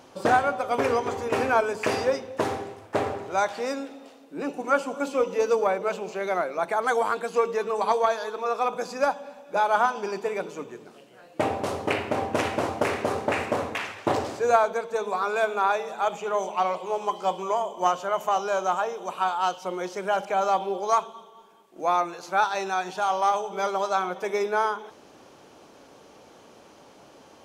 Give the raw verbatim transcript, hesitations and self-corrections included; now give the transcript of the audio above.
wasaaradda qabiilka mas'uuliyiin la siiyay laakiin ninku meeshuu ka soo jeedo waay meeshuu sheeganayo laakiin annaga waxaan ka soo jeednaa waxa waay ciidamada qalabka sida gaar ahaan militariga ka soo jeednaa sidaa darteed waxaan leenahay abshirow cala xumo ma qabno waa sharafaad leedahay waxa aad samaysay raadkaada muuqda waan israacaynaa insha Allah meel nabad aan tagaynaa